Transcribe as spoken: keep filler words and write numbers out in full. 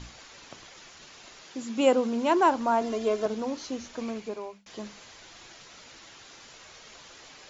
Сбер, у меня нормально, я вернулся из командировки.